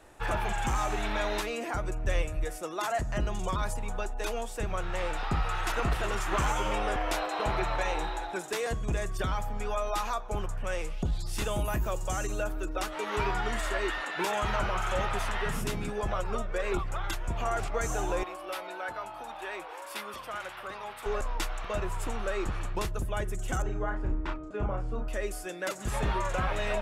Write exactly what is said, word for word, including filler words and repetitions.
Come from poverty, man, we ain't have a thing. It's a lot of animosity, but they won't say my name. Them killers ride with me, look, don't get banged. Cause they'll do that job for me while I hop on the plane. She don't like her body, left the doctor with a new shape. Blowing on my phone cause she just see me with my new babe. Heartbreaker ladies love me like I'm Cool J. She was trying to cling on to it, but it's too late. Booked the flight to Cali, rockin' in my suitcase, and every single dollar in